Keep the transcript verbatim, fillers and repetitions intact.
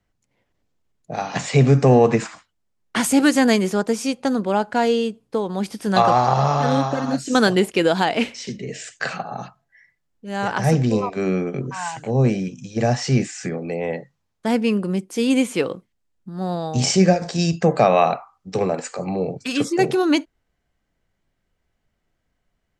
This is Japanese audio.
ああ、セブ島ですか？あ、セブじゃないんです。私行ったのボラカイともう一つなんか、ローカルああ、の島なんそっですけど、はい。ちですか。いや、いや、あダイビンそこは、グ、すはい。ごいいいらしいっすよね。ダイビングめっちゃいいですよ。も石垣とかはどうなんですか？もうう、えちょっと。石垣もめっ